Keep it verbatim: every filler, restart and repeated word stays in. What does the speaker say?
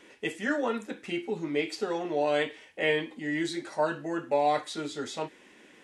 If you're one of the people who makes their own wine and you're using cardboard boxes or something,